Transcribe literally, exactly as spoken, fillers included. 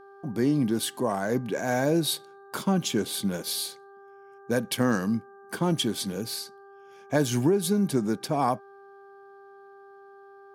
being described as consciousness. That term, consciousness, has risen to the top